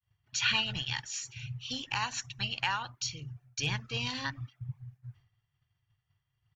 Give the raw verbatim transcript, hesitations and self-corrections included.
Spontaneous. He asked me out to Din Din.